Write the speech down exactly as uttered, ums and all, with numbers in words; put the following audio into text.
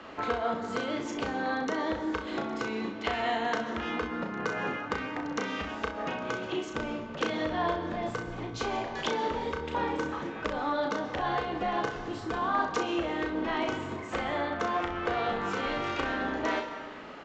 'cause it's coming to town. He's making a list and checking it twice. Gonna find out who's naughty and nice. Santa Claus is coming.